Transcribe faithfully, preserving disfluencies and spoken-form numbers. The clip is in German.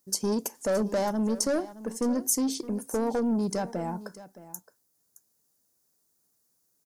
Die Bibliothek Wellberg-Mitte befindet sich im Forum Niederberg.